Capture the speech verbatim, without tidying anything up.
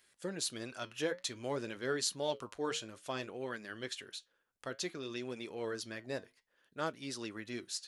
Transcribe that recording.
Furnacemen object to more than a very small proportion of fine ore in their mixtures, particularly when the ore is magnetic, not easily reduced.